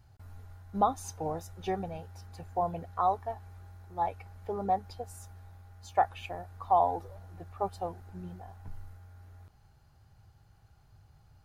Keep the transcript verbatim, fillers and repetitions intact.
Moss spores germinate to form an alga-like filamentous structure called the protonema.